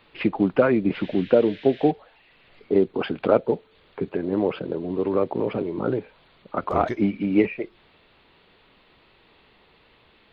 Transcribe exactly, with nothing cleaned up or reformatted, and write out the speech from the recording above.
dificultar y dificultar un poco eh, pues el trato que tenemos en el mundo rural con los animales. Acá, y, y ese